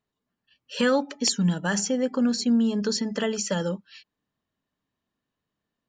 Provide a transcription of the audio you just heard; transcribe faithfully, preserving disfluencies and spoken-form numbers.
Help es una base de conocimiento centralizado